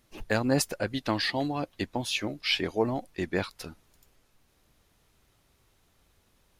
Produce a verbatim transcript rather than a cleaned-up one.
Ernest habite en chambre et pension chez Roland et Berthe.